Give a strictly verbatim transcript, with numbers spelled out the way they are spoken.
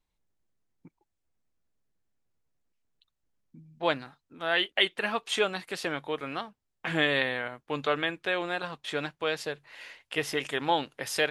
Bueno, hay, hay tres opciones que se me ocurren, ¿no? Eh, puntualmente, una de las opciones puede ser que si el Cremón es